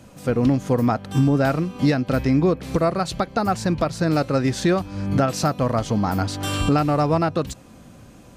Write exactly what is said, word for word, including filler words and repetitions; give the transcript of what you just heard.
fer-ho en un format modern i entretingut, però respectant al cent per cent la tradició dels set hores humanes. L'enhorabona a tots